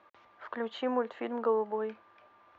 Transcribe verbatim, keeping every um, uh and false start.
включи мультфильм голубой